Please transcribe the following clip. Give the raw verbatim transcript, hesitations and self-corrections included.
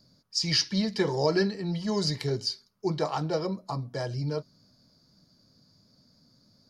Sie spielte Rollen in Musicals, unter anderem am Berliner